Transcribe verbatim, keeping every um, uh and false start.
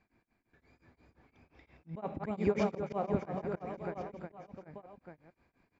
Бабка, ёшка, бабка, бабка, бабка.